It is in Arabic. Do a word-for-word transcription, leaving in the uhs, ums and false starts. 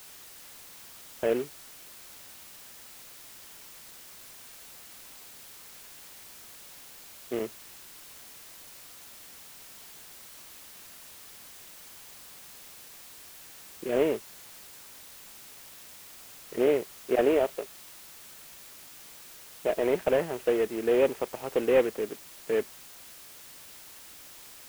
حلو. مم. يعني ايه؟ يعني ايه يعني ايه اصلا؟ لا، يعني ايه خلايا همسية دي اللي هي المسطحات اللي هي بت... بت...